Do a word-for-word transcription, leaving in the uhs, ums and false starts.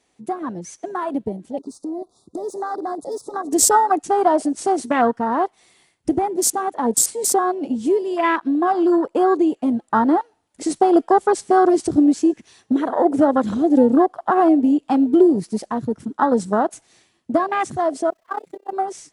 dames, een meidenband. Lekker stoer. Deze meidenband is vanaf de zomer tweeduizend zes bij elkaar. De band bestaat uit Suzanne, Julia, Marlou, Ildi en Anne. Ze spelen covers, veel rustige muziek, maar ook wel wat hardere rock, R en B en blues. Dus eigenlijk van alles wat. Daarna schrijven ze ook eigen nummers.